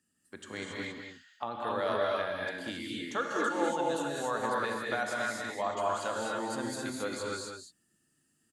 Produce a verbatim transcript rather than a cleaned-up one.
between Ankara and Kyiv. Turkey's role in this war has been fascinating to watch for several reasons, because